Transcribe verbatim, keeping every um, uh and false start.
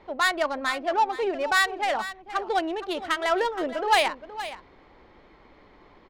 อยู่บ้านเดียวกันไหมเทวโลกมันก็อยู่ในบ้านไม่ใช่เหรอทำตัวอย่างนี้ไม่กี่ครั้งแล้วเรื่องอื่นก็ด้วยอ่ะ